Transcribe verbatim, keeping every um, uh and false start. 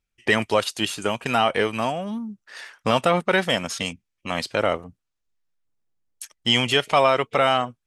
Tem um plot twistzão que não, eu não, não tava prevendo, assim. Não esperava. E um dia falaram pra.